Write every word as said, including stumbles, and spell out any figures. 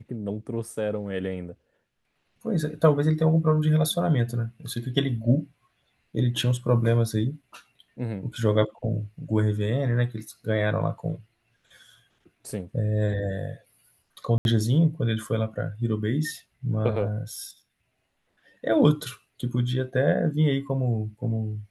e não trouxeram ele ainda. Pois é, talvez ele tenha algum problema de relacionamento, né? Eu sei que aquele Gu, ele tinha uns problemas aí. Uhum. O que jogava com o Gu R V N, né? Que eles ganharam lá com... Sim. É, com o DGzinho, quando ele foi lá pra Hero Base. Mas... Uhum. É outro, que podia até vir aí como... como